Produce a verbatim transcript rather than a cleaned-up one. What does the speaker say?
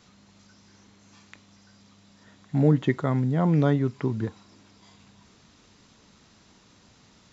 мультик ам ням на ютубе